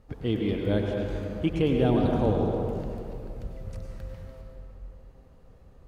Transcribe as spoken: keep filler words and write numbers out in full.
A V infection. He came down with a cold.